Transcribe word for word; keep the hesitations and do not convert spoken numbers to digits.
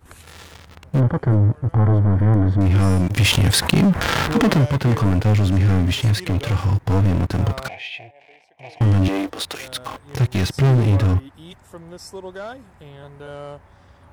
No, potem porozmawiamy z Michałem Wiśniewskim, a potem po tym komentarzu z Michałem Wiśniewskim trochę opowiem o tym podcaście. Mam nadzieję po stoicku. Taki jest plan i do